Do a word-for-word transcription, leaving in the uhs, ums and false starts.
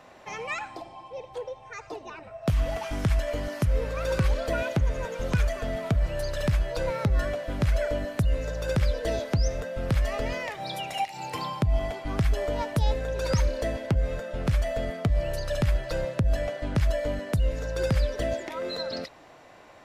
फिर पूरी खा के जाना।